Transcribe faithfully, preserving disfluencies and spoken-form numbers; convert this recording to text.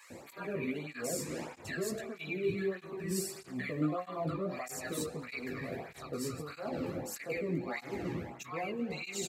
Yes, just to give you this breakdown of the biceps break. So this is the second point. Join these